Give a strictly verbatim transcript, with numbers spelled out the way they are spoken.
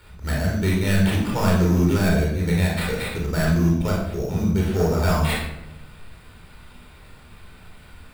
Man began to climb the rude ladder giving access to the bamboo platform before the house.